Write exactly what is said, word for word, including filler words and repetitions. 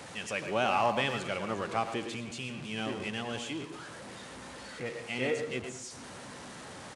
And it's like, well, Alabama's got to win over a top fifteen team, you know, in L S U. And it's, it's